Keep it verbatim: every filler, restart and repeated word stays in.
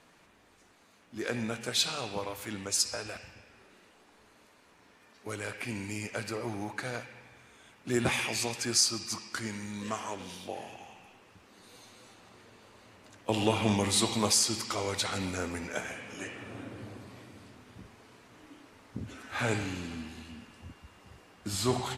لأن نتشاور في المسألة، ولكني أدعوك للحظة صدق مع الله. اللهم ارزقنا الصدق واجعلنا من أهله. هل ذقت